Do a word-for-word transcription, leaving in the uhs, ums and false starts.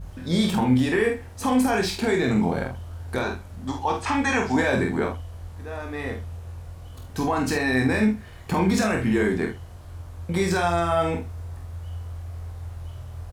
이 경기를 성사를 시켜야 되는 거예요. 그러니까 누, 어, 상대를 구해야 되고요. 그 다음에 두 번째는 경기장을 빌려야 돼요. 경기장